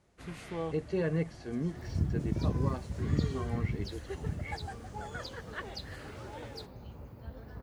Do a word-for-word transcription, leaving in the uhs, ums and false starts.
était annexe mixte des paroisses de Lusange et de Tranche.